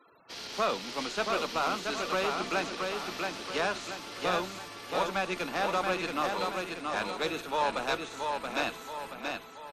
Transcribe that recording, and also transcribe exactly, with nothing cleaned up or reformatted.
Foam from a separate appliance is sprayed to blanket. Gas, foam, automatic and hand-operated nozzle, and greatest of all, perhaps, men.